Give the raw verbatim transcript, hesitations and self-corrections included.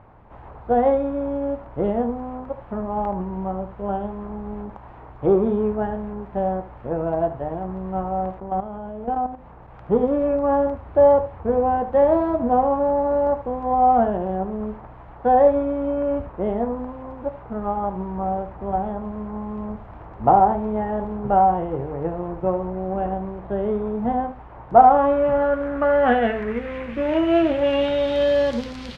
Faith in the promised land. He went up to a den of lions. He went up to a den of lions. Safe in the promised land. By and by we'll go and see him. By and by we'll be